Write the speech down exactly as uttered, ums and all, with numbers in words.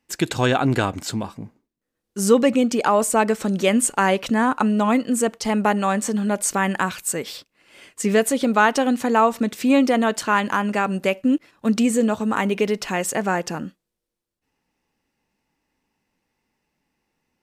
getreue Angaben zu machen. So beginnt die Aussage von Jens Aigner am neunten September neunzehnhundertzweiundachtzig. Sie wird sich im weiteren Verlauf mit vielen der neutralen Angaben decken und diese noch um einige Details erweitern.